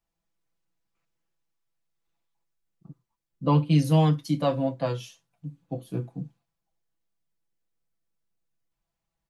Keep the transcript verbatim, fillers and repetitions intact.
Donc, ils ont un petit avantage pour ce coup.